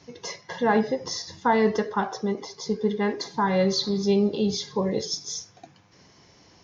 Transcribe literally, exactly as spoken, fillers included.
Private fire department to prevent fires within these forests.